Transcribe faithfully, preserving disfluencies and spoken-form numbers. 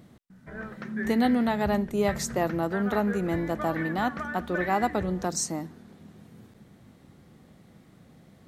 Tenen una garantia externa d'un rendiment determinat atorgada per un tercer.